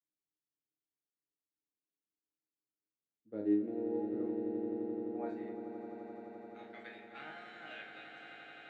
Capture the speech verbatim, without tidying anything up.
Barismo, pero ¿cómo así? Como cafetería. Ah, de verdad.